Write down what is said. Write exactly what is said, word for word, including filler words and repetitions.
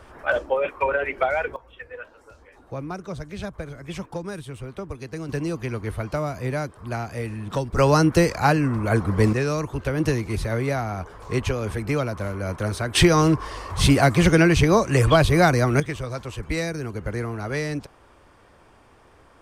para poder cobrar y pagar con billeteras Santander. Juan Marcos, aquellas aquellos comercios, sobre todo porque tengo entendido que lo que faltaba era la, el comprobante al, al vendedor justamente de que se había hecho efectiva la, tra, la transacción. Si a aquello que no les llegó, les va a llegar, digamos, no es que esos datos se pierden o que perdieron una venta.